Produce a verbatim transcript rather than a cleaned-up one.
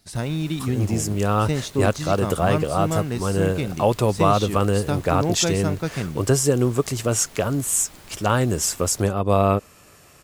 In diesem Jahr, die hat gerade drei Grad, habe meine Outdoor-Badewanne im Garten stehen. Und das ist ja nun wirklich was ganz Kleines, was mir aber